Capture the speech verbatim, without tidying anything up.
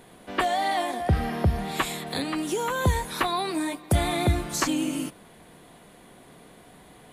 And you're